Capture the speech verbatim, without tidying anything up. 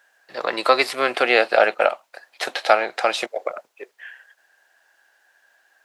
だからにかげつぶんとりあえずあるから、ちょっと楽しもうかなって。